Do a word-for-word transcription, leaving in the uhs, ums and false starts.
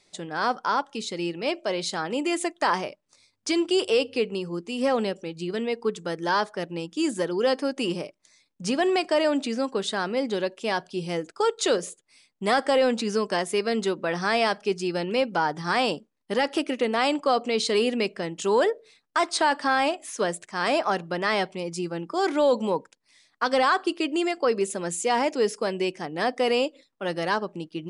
चुनाव आपके शरीर में परेशानी दे सकता है। जिनकी एक किडनी होती है उन्हें अपने जीवन में कुछ बदलाव करने की जरूरत होती है। जीवन में करें उन चीजों को शामिल जो रखें आपकी हेल्थ को चुस्त। न करें उन चीजों का सेवन जो बढ़ाएं आपके जीवन में बाधाएं। रखें क्रिएटिनिन को अपने शरीर में कंट्रोल। अच्छा खाएं, स्वस्थ खाएं और बनाएं अपने जीवन को रोग मुक्त। अगर आपकी किडनी में कोई भी समस्या है तो इसको अनदेखा न करें और अगर आप अपनी किडनी